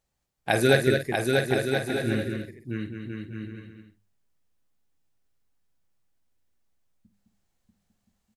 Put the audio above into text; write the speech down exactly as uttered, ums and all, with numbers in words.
عايز اقول لك عايز اقول لك عايز اقول لك م- م- م- م- م-